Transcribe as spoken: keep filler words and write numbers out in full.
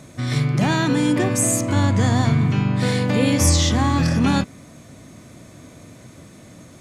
Дамы и господа из шахмат.